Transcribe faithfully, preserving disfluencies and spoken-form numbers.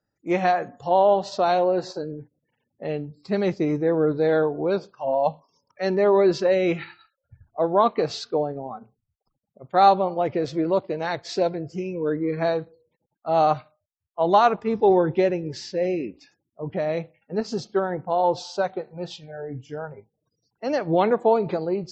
You had Paul, Silas, and and Timothy. They were there with Paul, and there was a a ruckus going on. A problem, like as we looked in Acts seventeen, where you had uh, a lot of people were getting saved. Okay, and this is during Paul's second missionary journey. Isn't it wonderful? You can lead